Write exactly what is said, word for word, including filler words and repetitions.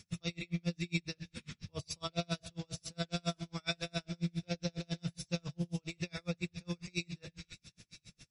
خير مزيدا، والصلاة والسلام على من بذل نفسه لدعوة التوحيد